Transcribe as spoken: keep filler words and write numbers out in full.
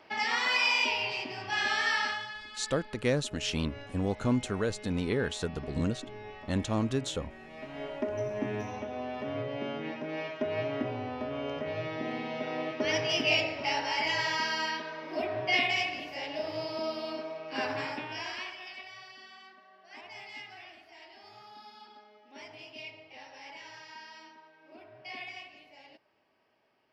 "Start the gas machine and we'll come to rest in the air," said the balloonist, and Tom did so.